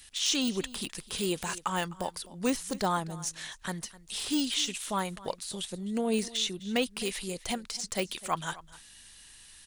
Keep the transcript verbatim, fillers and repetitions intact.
she would keep the key of that iron box with the diamonds, and he should find what sort of a noise she would make if he attempted to take it from her.